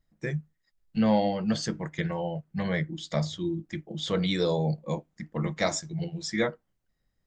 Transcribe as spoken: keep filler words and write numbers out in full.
No, no sé por qué no, no me gusta su tipo sonido o tipo lo que hace como música.